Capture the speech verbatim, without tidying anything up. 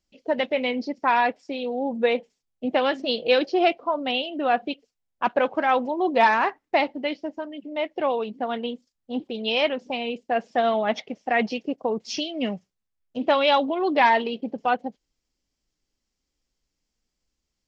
fixa, dependendo de táxi, Uber. Então, assim, eu te recomendo a, fix- a procurar algum lugar perto da estação de metrô. Então, ali em Pinheiros, tem a estação, acho que Fradique e Coutinho. Então, em algum lugar ali que tu possa